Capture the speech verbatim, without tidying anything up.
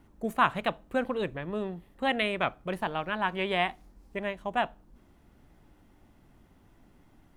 กูฝากให้กับเพื่อนคนอื่นไหมมึงเพื่อนในแบบบริษัทเราน่ารักเยอะแยะยังไงเขาแบบ